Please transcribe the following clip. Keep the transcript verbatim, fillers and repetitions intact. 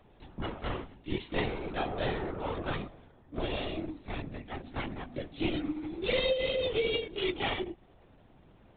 He stayed up there all night when Santa got stuck up the chimney.